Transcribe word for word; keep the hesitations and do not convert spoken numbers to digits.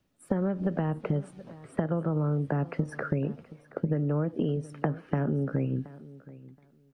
Some of the Baptists settled along Baptist Creek to the northeast of Fountain Green.